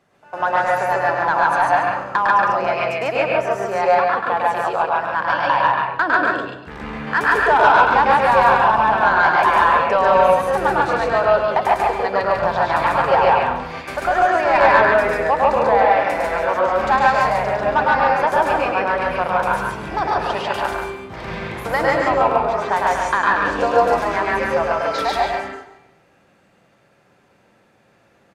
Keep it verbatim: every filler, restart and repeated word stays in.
Pomagać studentom na nauce, autoryzuje dwie propozycje aplikacji opartych na A I. Anki. Anki to aplikacja oparta na A I do systematycznego i efektywnego powtarzania materiału. Wykorzystuje algorytm powtórek w czasie, które wymagają zapamiętywania informacji na dłuższy czas. Studenci mogą korzystać z Anki do tworzenia cyfrowych książek,